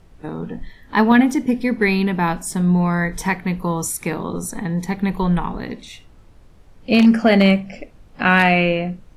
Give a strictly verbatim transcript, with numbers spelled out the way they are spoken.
I wanted to pick your brain about some more technical skills and technical knowledge. In clinic, I